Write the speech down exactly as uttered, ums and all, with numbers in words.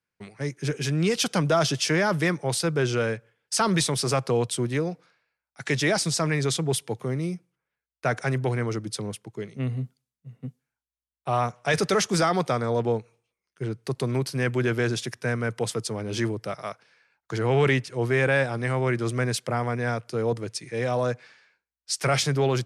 Hej, že, že niečo tam dá, že čo ja viem o sebe, že sám by som sa za to odsúdil a keďže ja som sám není so sebou spokojný, tak ani Boh nemôže byť so mnou spokojný. Mm-hmm. A, a je to trošku zamotané, lebo že toto nutne bude viesť ešte k téme posväcovania života a akože hovoriť o viere a nehovoriť o zmene správania, to je od veci. Hej, ale strašne dôležité